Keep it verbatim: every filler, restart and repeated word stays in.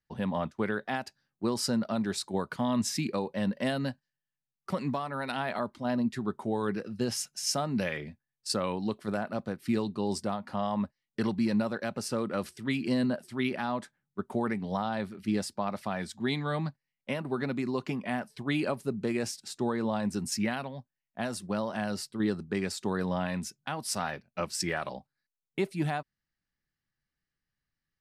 him on Twitter at Wilson underscore Conn, C O N N. Clinton Bonner and I are planning to record this Sunday, so look for that up at field gulls dot com. It'll be another episode of Three In, Three Out, recording live via Spotify's Green Room, and we're going to be looking at three of the biggest storylines in Seattle, as well as three of the biggest storylines outside of Seattle. If you have